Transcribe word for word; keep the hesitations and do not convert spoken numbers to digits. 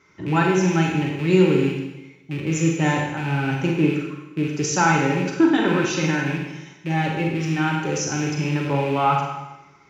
And what is enlightenment really? And is it that uh, I think we've we've decided, we're sharing, that it is not this unattainable, lost